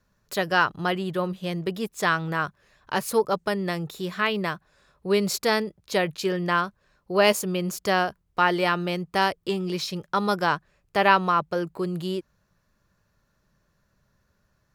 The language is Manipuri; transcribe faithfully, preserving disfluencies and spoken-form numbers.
ꯅꯠꯇ꯭ꯔꯒ ꯃꯔꯤꯔꯣꯝ ꯍꯦꯟꯕꯒꯤ ꯆꯥꯡꯅ ꯑꯁꯣꯛ ꯑꯄꯟ ꯅꯪꯈꯤ ꯍꯥꯏꯅ ꯋꯤꯟꯁꯇꯟ ꯆꯔꯆꯤꯜꯅ ꯋꯦꯁꯠꯃꯤꯟꯁꯇꯔ ꯄꯥꯔꯂꯤꯌꯥꯃꯦꯟꯠꯇ ꯏꯪ ꯂꯤꯁꯤꯡ ꯑꯃꯒ ꯇꯔꯥꯃꯥꯄꯜ ꯀꯨꯟꯒꯤ